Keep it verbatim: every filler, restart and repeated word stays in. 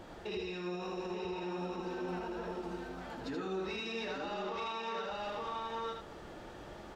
যদি